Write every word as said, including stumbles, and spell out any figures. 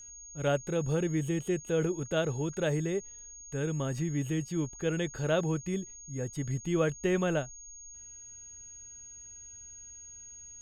रात्रभर विजेचे चढउतार होत राहिले तर माझी विजेची उपकरणे खराब होतील याची भीती वाटतेय मला.